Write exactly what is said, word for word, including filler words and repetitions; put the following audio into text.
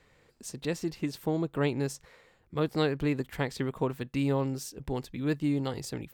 suggested his former greatness, most notably the tracks he recorded for Dion's Born to Be With You, nineteen seventy-five,